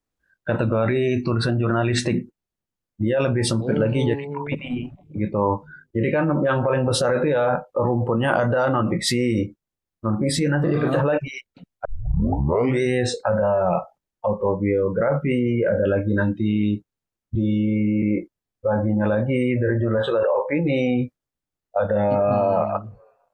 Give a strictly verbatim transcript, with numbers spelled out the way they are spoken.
kategori tulisan jurnalistik. Dia lebih sempit oh. lagi jadi opini gitu. Jadi kan yang paling besar itu ya rumpunnya ada non-fiksi. Non-fiksi nanti uh-huh. dipecah lagi. Tulis, ada autobiografi, ada lagi nanti di baginya lagi dari jurnalistik ada opini, ada uh-huh.